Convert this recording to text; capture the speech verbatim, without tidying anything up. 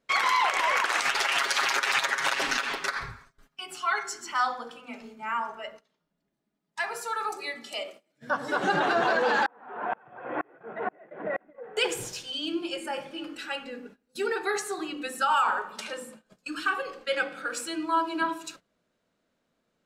It's hard to tell looking at me now, but I was sort of a weird kid. sixteen is, I think, kind of universally bizarre because you haven't been a person long enough to